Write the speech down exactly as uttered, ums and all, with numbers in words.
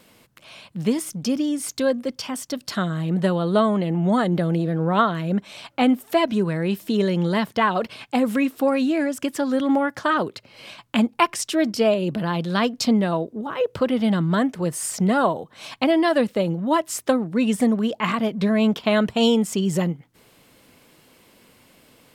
This ditty stood the test of time, though alone and one don't even rhyme, and February, feeling left out, every four years gets a little more clout. An extra day, but I'd like to know, why put it in a month with snow? And another thing, what's the reason we add it during campaign season?